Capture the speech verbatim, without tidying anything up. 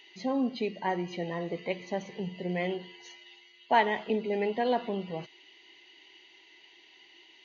Usó un chip adicional de Texas Instruments para implementar la puntuación.